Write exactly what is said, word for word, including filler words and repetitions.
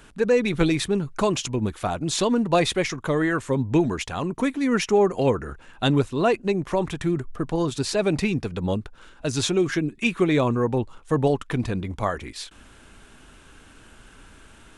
The baby policeman, Constable McFadden, summoned by special courier from Boomerstown, quickly restored order and with lightning promptitude proposed the seventeenth of the month as a solution equally honourable for both contending parties.